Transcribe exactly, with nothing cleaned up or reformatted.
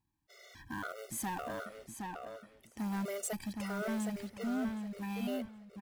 Uh, so, so, the romance I could go on, right,